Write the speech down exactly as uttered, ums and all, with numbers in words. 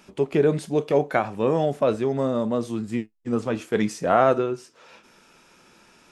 Tô querendo desbloquear o carvão, fazer uma- umas usinas mais diferenciadas.